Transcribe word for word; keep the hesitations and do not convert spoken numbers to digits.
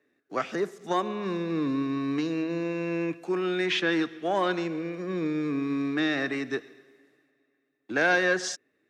وحفظا من كل شيطان مارد لا يستطيع